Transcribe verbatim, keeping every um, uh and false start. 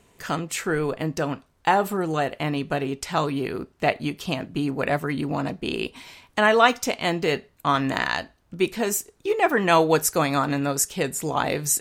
come true, and don't ever let anybody tell you that you can't be whatever you want to be. And I like to end it on that, because you never know what's going on in those kids' lives.